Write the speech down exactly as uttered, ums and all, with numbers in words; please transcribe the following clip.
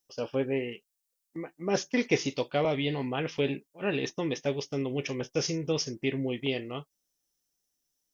O sea, fue de, ma- más que el que si tocaba bien o mal, fue el, órale, esto me está gustando mucho, me está haciendo sentir muy bien, ¿no?